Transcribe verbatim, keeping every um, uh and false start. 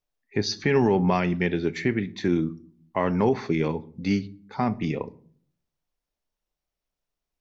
His funeral monument is attributed to Arnolfo di Campion.